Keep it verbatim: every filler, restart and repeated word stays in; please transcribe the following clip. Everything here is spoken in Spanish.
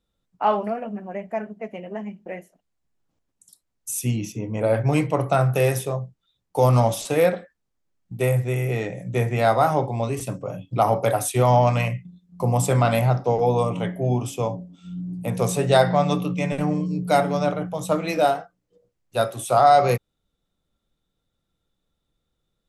a uno de los mejores cargos que tienen las empresas. Sí, sí, mira, es muy importante eso, conocer desde, desde abajo, como dicen, pues, las operaciones, cómo se maneja todo el recurso. Entonces ya cuando tú tienes un, un cargo de responsabilidad, ya tú sabes